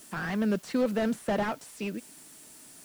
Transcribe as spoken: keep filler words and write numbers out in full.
time, and the two of them set out to see